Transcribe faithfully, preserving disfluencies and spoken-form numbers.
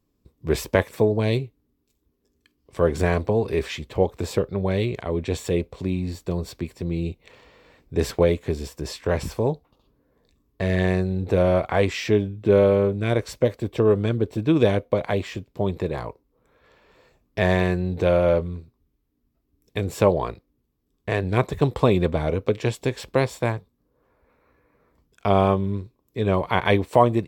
respectful way. For example, if she talked a certain way, I would just say, please don't speak to me this way because it's distressful. And uh, I should uh, not expect her to remember to do that, but I should point it out. And um, and so on. And not to complain about it, but just to express that. Um, you know, I, I find it